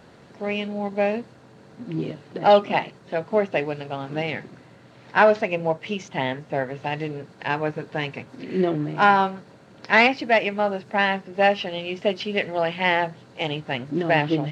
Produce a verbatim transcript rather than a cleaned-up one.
Three and more vote? Yeah. Okay, right. So of course they wouldn't have gone there. I was thinking more peacetime service. I didn't, I wasn't thinking. No, ma'am. Um, I asked you about your mother's prized possession, and you said she didn't really have anything no, special. I didn't